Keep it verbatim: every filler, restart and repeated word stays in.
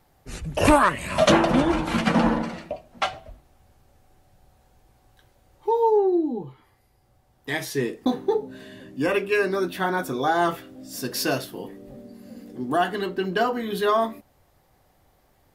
Whoo! That's it. Yet again, another try not to laugh. Successful. I'm racking up them W's, y'all.